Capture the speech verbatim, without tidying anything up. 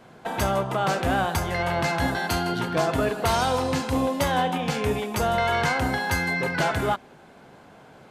Atau parahnya jika berbau bunga di rimba, tetaplah